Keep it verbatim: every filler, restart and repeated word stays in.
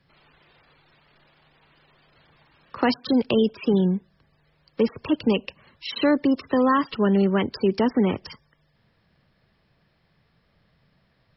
Question eighteen. This picnic sure beats the last one we went to, doesn't it?